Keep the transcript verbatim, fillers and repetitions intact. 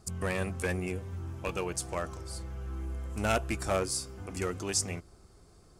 grand venue, although it sparkles, not because of your glistening